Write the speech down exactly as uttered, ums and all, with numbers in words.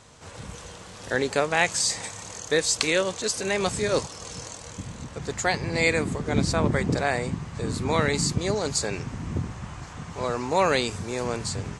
Ernie Kovacs, Biff Steele, just to name a few. But the Trenton native we're going to celebrate today is Maurice Meulenson, or Maury Meulenson.